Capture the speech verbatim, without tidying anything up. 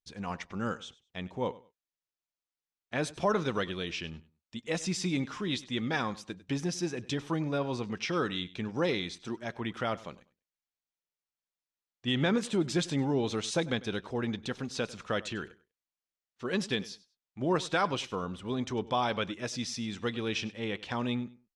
and entrepreneurs, end quote. As part of the regulation, the S E C increased the amounts that businesses at differing levels of maturity can raise through equity crowdfunding. The amendments to existing rules are segmented according to different sets of criteria. For instance, more established firms willing to abide by the S E C's Regulation A accounting